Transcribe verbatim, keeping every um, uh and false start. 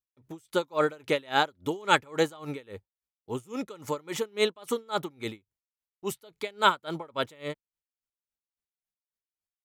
पुस्तक ऑर्डर केल्यार दोन आठवडे जावन गेले, अजून कन्फर्मेशन मेल पासून ना तुमगेली. पुस्तक केन्ना हातांत पडपाचें?